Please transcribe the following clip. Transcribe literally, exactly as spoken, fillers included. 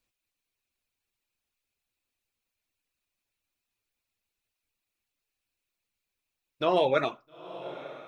No, bueno.